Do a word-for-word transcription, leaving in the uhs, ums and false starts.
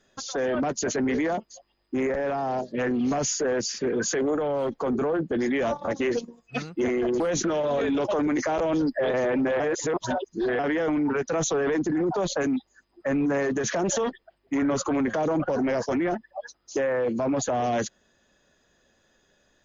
eh, matches en mi vida y era el más eh, seguro control de mi vida aquí. Y pues lo, lo comunicaron, en, eh, había un retraso de veinte minutos en, en el descanso y nos comunicaron por megafonía que vamos a